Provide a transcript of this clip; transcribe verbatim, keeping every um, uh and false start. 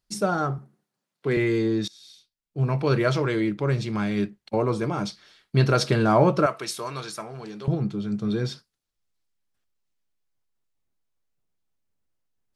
vista, pues uno podría sobrevivir por encima de todos los demás, mientras que en la otra, pues todos nos estamos muriendo juntos. Entonces,